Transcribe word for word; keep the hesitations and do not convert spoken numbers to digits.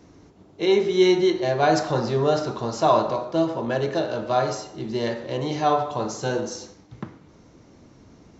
A V A did advise consumers to consult a doctor for medical advice if they have any health concerns.